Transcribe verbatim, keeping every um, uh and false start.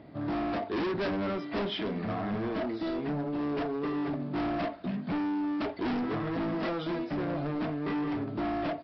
И розпочинаю знову із бою за життя.